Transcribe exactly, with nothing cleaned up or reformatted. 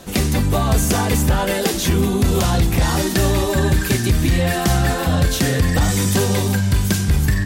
Che tu possa restare laggiù al caldo che ti piace tanto.